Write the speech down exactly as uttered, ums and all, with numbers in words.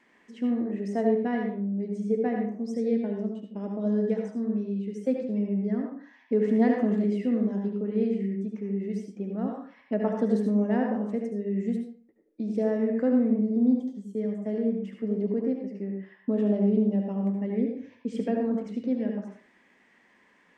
Je savais pas, il me disait pas, il me conseillait par exemple sur par rapport à d'autres garçons, mais je sais qu'il m'aimait bien et au final quand je l'ai su, on en a rigolé, je lui ai dit que juste c'était mort et à partir de ce moment-là, bah, en fait, heu, juste il y a eu comme une limite qui s'est installée du coup des deux côtés parce que moi j'en avais une, mais apparemment pas lui et je sais pas comment t'expliquer mais à part